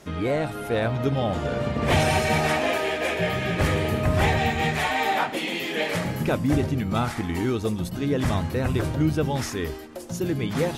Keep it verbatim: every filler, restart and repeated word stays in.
Hier ferme demande. Kabir est une marque lueuse industrie alimentaire les plus avancées. C'est le meilleur